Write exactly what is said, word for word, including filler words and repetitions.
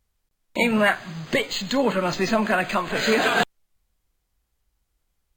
Even that bitch daughter must be some kind of comfort to you.